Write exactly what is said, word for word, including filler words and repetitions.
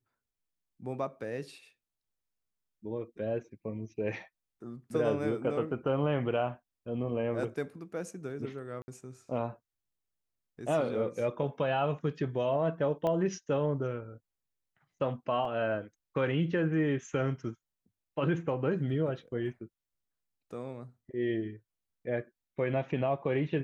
Bomba Pet. Boa peça, pô, não sei. Tu, tu não Brasil, lembra? cara, tô Não, tentando lembrar. Eu não é o lembro. tempo do P S dois, eu jogava essas, Ah, ah, esses eu, eu jogos. acompanhava futebol até o Paulistão da São Paulo, é, Corinthians e Santos. Paulistão dois mil, acho que foi isso. Toma. E é, foi na final Corinthians